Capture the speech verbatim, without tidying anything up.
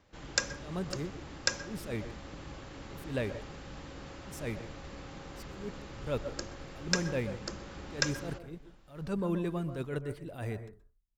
त्यामध्ये oocyte, फिलाइट, site, स्क्विट रक, अल्मंडाईन इत्यादीसारखे अर्धमौल्यवान दगड देखील आहेत.